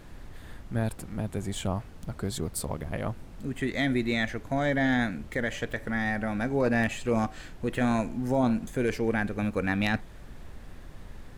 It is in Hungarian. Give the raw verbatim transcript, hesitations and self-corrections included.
mert, mert ez is a, a közjót szolgálja. Úgyhogy Nvidiások hajrá, keressetek rá erre a megoldásra, hogyha van fölös órátok, amikor nem ját.